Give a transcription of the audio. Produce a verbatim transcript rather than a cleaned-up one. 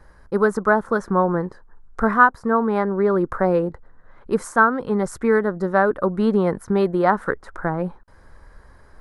It was a breathless moment. Perhaps no man really prayed, if some in a spirit of devout obedience made the effort to pray.